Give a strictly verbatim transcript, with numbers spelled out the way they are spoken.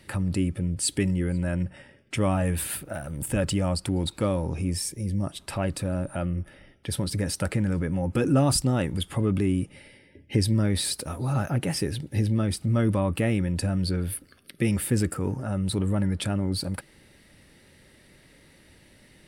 come deep and spin you and then drive um, thirty yards towards goal. He's he's much tighter, um, just wants to get stuck in a little bit more. But last night was probably his most, uh, well, I guess it's his most mobile game in terms of being physical, um, sort of running the channels. Um,